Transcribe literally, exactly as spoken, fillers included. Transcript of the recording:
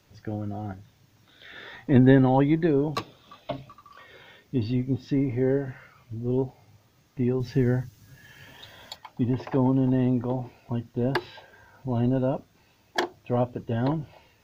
is going on. And then all you do is, you can see here, little deals here. You just go in an angle like this, line it up, drop it down,